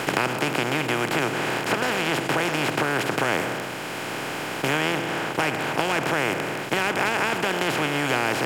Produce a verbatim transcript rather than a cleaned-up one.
because I'm thinking you do it too. Sometimes we just pray these prayers to pray. You know what I mean? Like, oh, I prayed. You know, I've, I've done this with you guys.